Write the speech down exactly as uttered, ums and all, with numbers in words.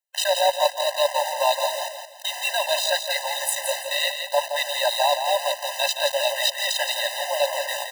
ಶೋಭಾಪಾದವಾದ ಇಂದಿನ ವರ್ಷಕ್ಕೆ ಹೋಲಿಸಿದಂತೆ ಕಂಪನಿಯ ಲಾಭ ಮತ್ತು ನಷ್ಟಗಳ ವಿಶ್ಲೇಷಣೆಯನ್ನು ಒಳಗೊಂಡಿದೆ.